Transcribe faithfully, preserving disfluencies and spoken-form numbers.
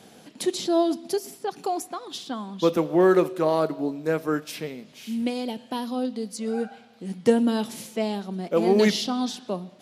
Toutes choses, toutes circonstances changent. But the word of God will never change. Mais la parole de Dieu demeure ferme. Et elle ne change pas.